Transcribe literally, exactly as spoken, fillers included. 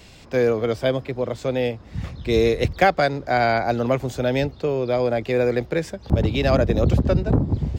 Pero, pero sabemos que por razones que escapan a, al normal funcionamiento dado una quiebra de la empresa, Mariquina ahora tiene otro estándar